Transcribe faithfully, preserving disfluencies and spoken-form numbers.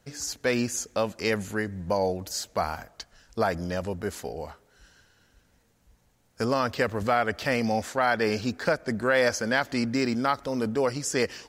space of every bald spot like never before. The lawn care provider came on Friday and he cut the grass, and after he did, he knocked on the door. He said,